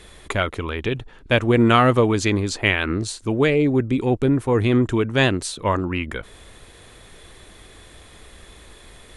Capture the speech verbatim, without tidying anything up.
calculated that when Narva was in his hands, the way would be open for him to advance on Riga.